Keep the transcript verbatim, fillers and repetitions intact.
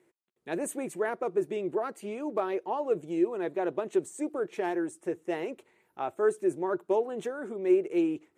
Now, this week's wrap-up is being brought to you by all of you, and I've got a bunch of super chatters to thank. Uh, first is Mark Bollinger, who made a